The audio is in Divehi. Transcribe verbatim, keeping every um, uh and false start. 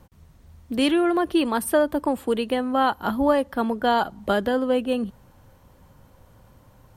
ދިރިއުޅުމަކީ މައްސަލަތަކުން ފުރިގެންވާ އަހުވައެއް ކަމުގައި ބަދަލުވެގެން